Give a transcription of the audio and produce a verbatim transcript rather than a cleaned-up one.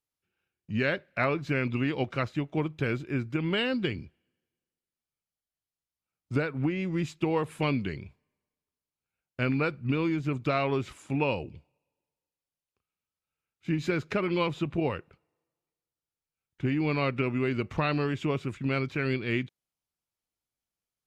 Yet, Alexandria Ocasio-Cortez is demanding that we restore funding and let millions of dollars flow. She says cutting off support to U N R W A, the primary source of humanitarian aid